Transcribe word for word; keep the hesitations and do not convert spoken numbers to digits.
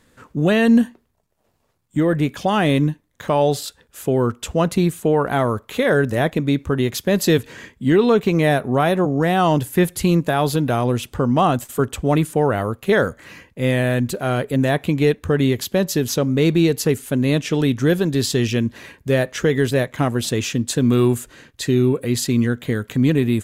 When your decline calls for twenty-four hour care, that can be pretty expensive. You're looking at right around fifteen thousand dollars per month for twenty-four hour care. And uh, and that can get pretty expensive. So maybe it's a financially driven decision that triggers that conversation to move to a senior care community.